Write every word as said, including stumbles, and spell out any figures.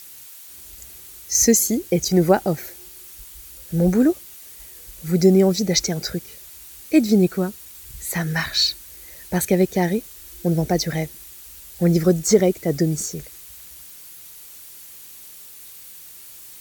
Ceci est une voix off. Mon boulot ? Vous donner envie d'acheter un truc. Et devinez quoi ? Ça marche. Parce qu'avec Carré, on ne vend pas du rêve. On livre direct à domicile.